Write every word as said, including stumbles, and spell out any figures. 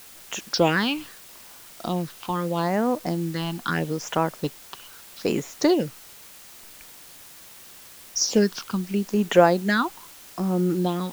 to dry uh, for a while, and then I will start with phase two. So it's completely dried now. Um, now